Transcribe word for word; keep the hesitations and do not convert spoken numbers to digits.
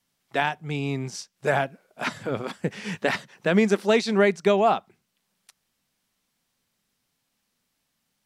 that means that, that, that means inflation rates go up.